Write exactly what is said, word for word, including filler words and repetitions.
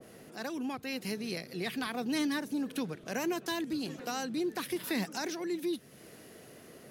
أول المعطيات هذه اللي احنا عرضناها نهار اثنين أكتوبر رانا طالبين طالبين تحقيق فيها. أرجعوا للفيديو.